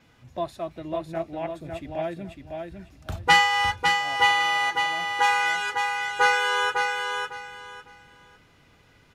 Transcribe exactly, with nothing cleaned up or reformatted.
bust out the locks, out locks when she buys them. She buys them. She buys them.